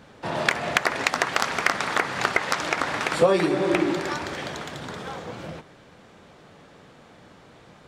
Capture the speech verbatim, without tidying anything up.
所以。